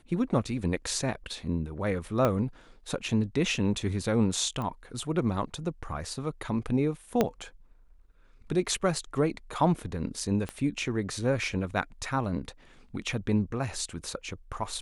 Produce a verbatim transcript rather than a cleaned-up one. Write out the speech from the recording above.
He would not even accept, in the way of loan, such an addition to his own stock as would amount to the price of a company of foot, but expressed great confidence in the future exertion of that talent which had been blessed with such a prosperous